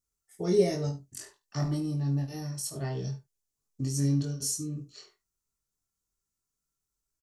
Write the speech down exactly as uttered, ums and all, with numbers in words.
Foi ela, a menina, né, a Soraya, dizendo assim,